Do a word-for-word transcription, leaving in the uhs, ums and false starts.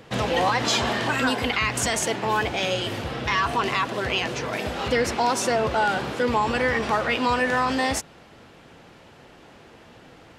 The watch, wow. And you can access it on a app on Apple or Android. There's also a thermometer and heart rate monitor on this.